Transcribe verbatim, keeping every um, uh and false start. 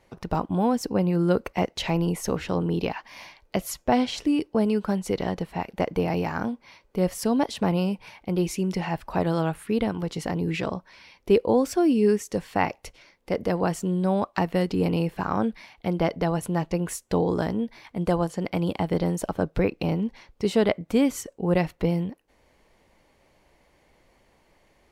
about most when you look at Chinese social media, especially when you consider the fact that they are young, they have so much money, and they seem to have quite a lot of freedom, which is unusual. They also use the fact that there was no other D N A found and that there was nothing stolen and there wasn't any evidence of a break-in to show that this would have been